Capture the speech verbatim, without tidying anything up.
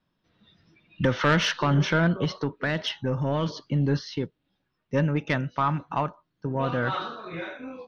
The first concern is to patch the holes in the ship, then we can pump out the water.